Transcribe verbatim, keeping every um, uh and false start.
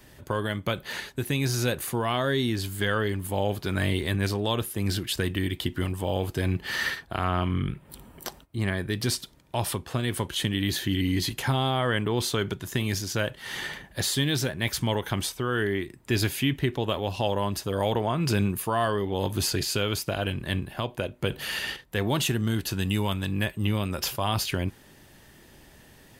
program. But the thing is, is that Ferrari is very involved, and they and there's a lot of things which they do to keep you involved, and um, you know, they just offer plenty of opportunities for you to use your car. And also, but the thing is, is that as soon as that next model comes through, there's a few people that will hold on to their older ones, and Ferrari will obviously service that and, and help that, but they want you to move to the new one, the new one that's faster. And